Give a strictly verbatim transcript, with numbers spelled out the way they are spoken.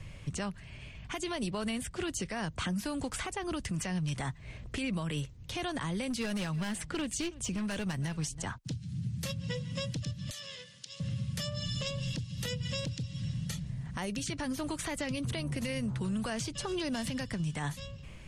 이죠. 하지만 이번엔 스크루지가 방송국 사장으로 등장합니다. 빌 머리, 캐런 알렌 주연의 영화 스크루지 지금 바로 만나보시죠. 아이비씨 방송국 사장인 프랭크는 돈과 시청률만 생각합니다.